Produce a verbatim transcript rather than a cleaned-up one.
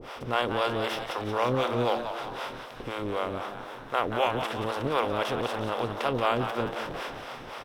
那我我from Roman law who um, not walked because he wasn't going to watch it, wasn't, wasn't televised, but